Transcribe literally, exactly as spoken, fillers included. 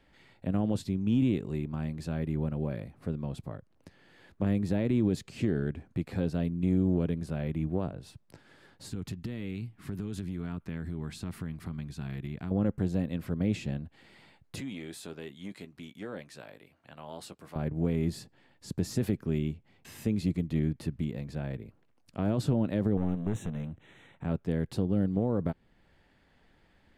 And almost immediately, my anxiety went away for the most part. My anxiety was cured because I knew what anxiety was. So today, for those of you out there who are suffering from anxiety, I want to present information to you so that you can beat your anxiety. And I'll also provide ways, specifically, things you can do to beat anxiety. I also want everyone listening out there to learn more about